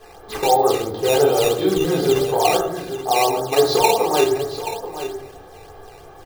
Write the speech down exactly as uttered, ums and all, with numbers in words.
Caller from Canada, do use this product. Um, myself and my